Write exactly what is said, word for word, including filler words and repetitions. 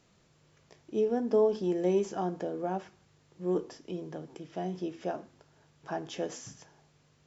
even though he lay on the rough road in the defeat he felt punches